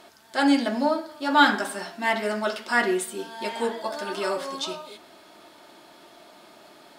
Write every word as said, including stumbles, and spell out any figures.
Tanin lemon ja mankasa määritetään molki Pariisi ja kuup oktologia oftici.